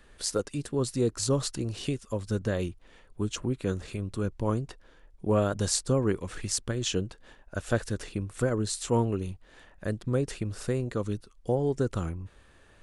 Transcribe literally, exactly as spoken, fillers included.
that it was the exhausting heat of the day which weakened him to a point where the story of his patient affected him very strongly and made him think of it all the time.